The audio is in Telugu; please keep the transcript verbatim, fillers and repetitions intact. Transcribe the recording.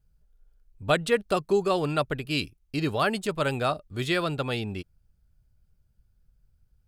బడ్జెట్ తక్కువగా ఉన్నప్పటికీ ఇది వాణిజ్యపరంగా విజయవంతమైయింది.